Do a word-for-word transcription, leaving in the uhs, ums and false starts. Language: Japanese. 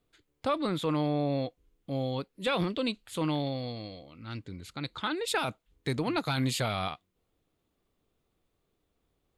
多分その、じゃあ本当にその、なんていうんですかね、管理者ってどんな管理者